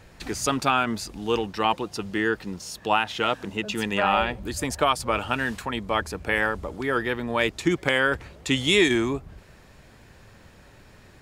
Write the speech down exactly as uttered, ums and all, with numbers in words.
Because sometimes little droplets of beer can splash up and hit That's you in the right. eye. These things cost about one hundred twenty bucks a pair, but we are giving away two pair to you